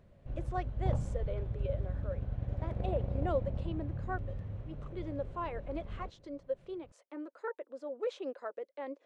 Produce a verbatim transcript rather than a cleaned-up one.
It's like this, said Anthea in a hurry. That egg, you know, that came in the carpet. We put it in the fire, and it hatched into the phoenix, and the carpet was a wishing carpet, and...